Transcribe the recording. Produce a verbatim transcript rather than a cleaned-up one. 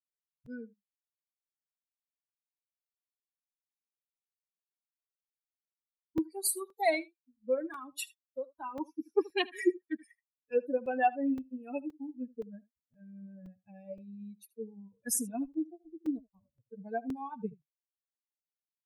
Hum. Porque eu surtei, burnout total. Eu trabalhava em, em órgão público, né? Uh, aí, tipo, assim, órgão público não, eu trabalhava na O A B.